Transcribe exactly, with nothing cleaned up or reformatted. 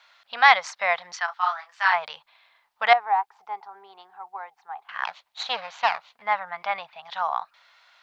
He might have spared himself all anxiety. Whatever accidental meaning her words might have, she herself never meant anything at all.